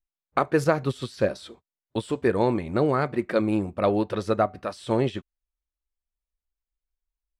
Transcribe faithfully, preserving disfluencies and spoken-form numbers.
Apesar do sucesso, o Super-Homem não abre caminho para outras adaptações de